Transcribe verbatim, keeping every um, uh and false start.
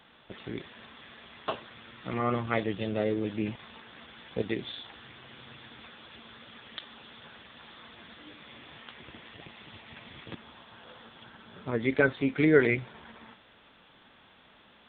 amount of hydrogen that it will be produced. As you can see clearly,